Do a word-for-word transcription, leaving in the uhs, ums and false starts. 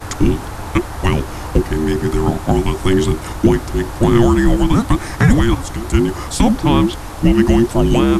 Cool. Well, okay, maybe there are other things that might take priority over that, but anyway, let's continue. Sometimes we'll be going for land